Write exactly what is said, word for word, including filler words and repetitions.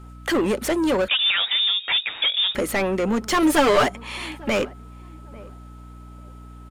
thử nghiệm rất nhiều, phải dành đến một trăm giờ ấy để